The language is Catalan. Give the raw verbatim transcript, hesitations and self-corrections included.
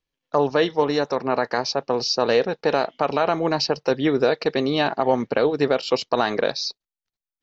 El vell volia tornar a casa pel Saler per a parlar amb una certa viuda que venia a bon preu diversos palangres.